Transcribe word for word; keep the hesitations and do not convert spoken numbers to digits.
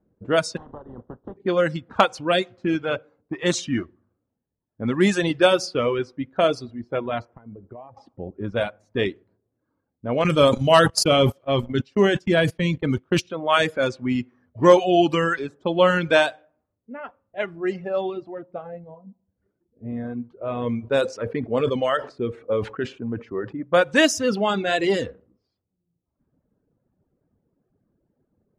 address anybody in particular. He cuts right to the, the issue. And the reason he does so is because, as we said last time, the gospel is at stake. Now, one of the marks of, of maturity, I think, in the Christian life as we grow older is to learn that not every hill is worth dying on. And um, that's, I think, one of the marks of, of Christian maturity. But this is one that is.